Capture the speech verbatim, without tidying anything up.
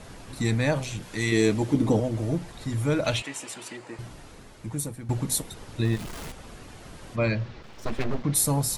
qui émergent et beaucoup de grands groupes qui veulent acheter ces sociétés. Du coup, ça fait beaucoup de sens. Les... Ouais, ça fait beaucoup de sens